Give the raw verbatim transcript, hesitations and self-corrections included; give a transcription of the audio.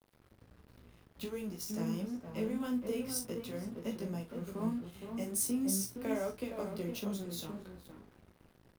During this time, everyone takes a turn at the microphone and sings karaoke of their chosen song.